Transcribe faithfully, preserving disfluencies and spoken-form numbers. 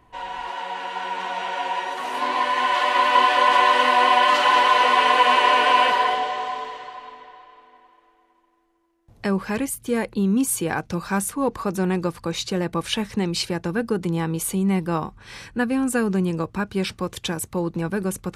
Eucharystia i misja to hasło obchodzonego w Kościele Powszechnym Światowego Dnia Misyjnego. Nawiązał do niego papież podczas południowego spotkania